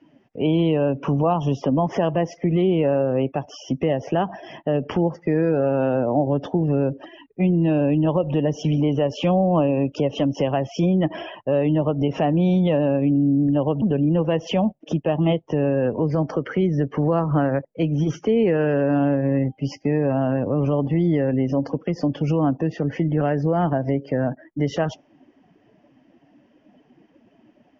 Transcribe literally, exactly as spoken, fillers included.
et euh, pouvoir justement faire basculer euh, et participer à cela euh, pour que euh, on retrouve une, une Europe de la civilisation euh, qui affirme ses racines, euh, une Europe des familles, euh, une Europe de l'innovation qui permette euh, aux entreprises de pouvoir euh, exister euh, puisque euh, aujourd'hui euh, les entreprises sont toujours un peu sur le fil du rasoir avec euh, des charges